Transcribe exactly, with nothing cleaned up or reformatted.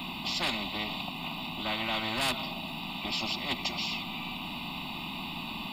presente la gravedad de sus hechos.